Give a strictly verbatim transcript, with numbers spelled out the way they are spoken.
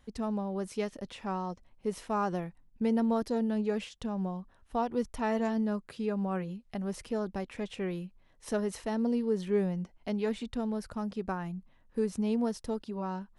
Yoshitomo was yet a child, his father, Minamoto no Yoshitomo, fought with Taira no Kiyomori and was killed by treachery, so his family was ruined, and Yoshitomo's concubine, whose name was Tokiwa,